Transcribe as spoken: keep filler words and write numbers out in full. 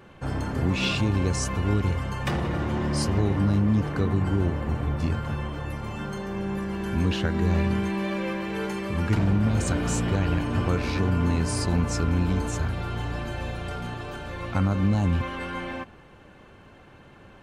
В ущелье створе словно нитка в иголку вдета. Мы шагаем, в гримасах скаля обожженные солнцем лица, а над нами